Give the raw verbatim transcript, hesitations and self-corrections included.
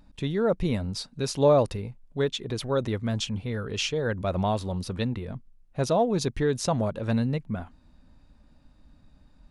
To Europeans, this loyalty, which it is worthy of mention here is shared by the Moslems of India, has always appeared somewhat of an enigma.